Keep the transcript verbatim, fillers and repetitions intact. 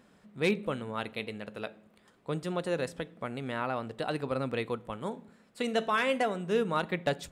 Wait பண்ணும் market இந்த இடத்துல கொஞ்சமாச்சும் அதை ரெஸ்பெக்ட் பண்ணி மேலே வந்துட்டு அதுக்கப்புறம் தான் பிரேக் அவுட் பண்ணும். ஸோ இந்த பாயிண்ட்டை வந்து மார்க்கெட் டச்